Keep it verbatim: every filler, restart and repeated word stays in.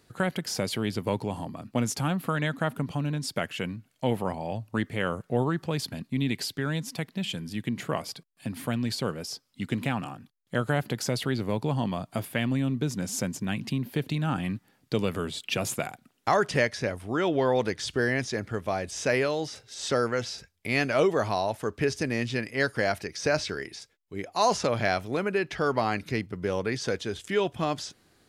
Aircraft Accessories of Oklahoma. When it's time for an aircraft component inspection, overhaul, repair, or replacement, you need experienced technicians you can trust and friendly service you can count on. Aircraft Accessories of Oklahoma, a family-owned business since nineteen fifty-nine, delivers just that. Our techs have real-world experience and provide sales, service, and overhaul for piston engine aircraft accessories. We also have limited turbine capabilities such as fuel pumps